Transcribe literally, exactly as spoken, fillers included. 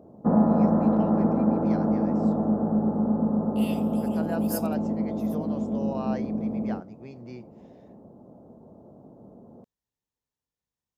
Io mi trovo ai primi piani adesso. Rispetto alle altre palazzine che ci sono, sto ai primi piani, quindi